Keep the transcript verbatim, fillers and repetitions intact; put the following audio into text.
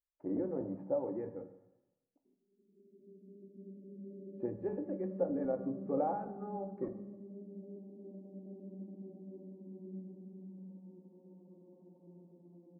che io non gli stavo dietro. C'è gente che sta allena tutto l'anno, che